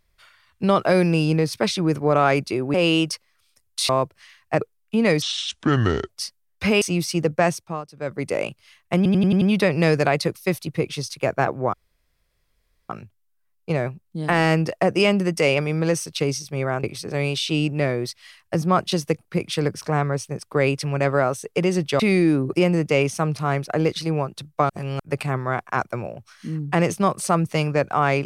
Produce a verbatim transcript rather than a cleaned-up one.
not only, you know, especially with what I do, we paid job at, you know, spin it. Pay so you see the best part of every day. And you, you don't know that I took fifty pictures to get that one. You know, yeah. And at the end of the day, I mean, Melissa chases me around pictures. I mean, she knows as much as the picture looks glamorous and it's great and whatever else, it is a job. Too, at the end of the day, sometimes I literally want to bang the camera at them all. Mm. And it's not something that I